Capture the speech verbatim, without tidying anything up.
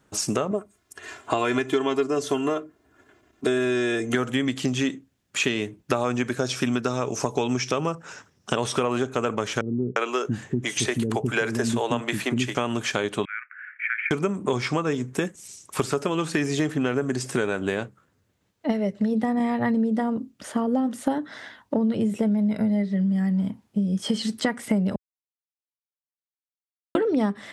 aslında ama How I Met Your Mother'dan sonra e, gördüğüm ikinci şeyi. Daha önce birkaç filmi daha ufak olmuştu ama hani Oscar alacak kadar başarılı, yüksek popülaritesi olan bir film çekti. Anlık şahit oluyorum. Şaşırdım. Hoşuma da gitti. Fırsatım olursa izleyeceğim filmlerden birisidir herhalde ya. Evet, miden eğer hani midem sağlamsa onu izlemeni öneririm yani. Ee, şaşırtacak seni. Diyorum ya